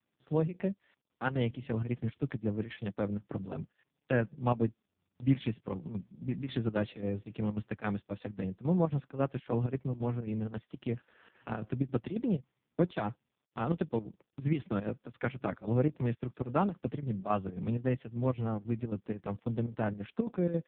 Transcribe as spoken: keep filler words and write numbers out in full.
логіки, а не якісь алгоритмі штуки для вирішення певних проблем. Це, мабуть, більшість, більшість задач, з якими ми стикаємося повсякденно. Тому можна сказати, що алгоритми можуть і не настільки а, тобі потрібні, хоча, а, ну, типу, звісно, я скажу так, алгоритми і структури даних потрібні базові. Мені здається, можна виділити там фундаментальні штуки,